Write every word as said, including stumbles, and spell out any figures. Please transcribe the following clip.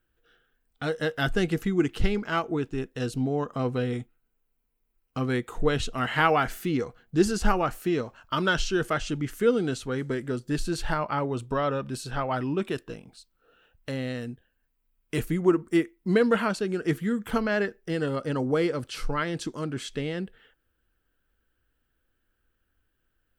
I, I think if he would have came out with it as more of a of a question or how I feel. This is how I feel. I'm not sure if I should be feeling this way, but it goes, this is how I was brought up. This is how I look at things. And if you would have, remember how I said, you know, if you come at it in a, in a way of trying to understand,